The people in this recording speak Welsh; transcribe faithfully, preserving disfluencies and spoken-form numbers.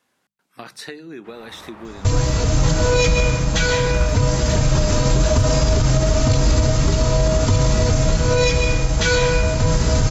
Mae'r teulu welais ti flwyddyn diwethaf.